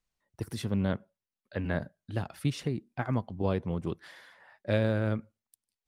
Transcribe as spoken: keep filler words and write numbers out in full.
تكتشف ان ان لا، في شيء اعمق بوايد موجود. أه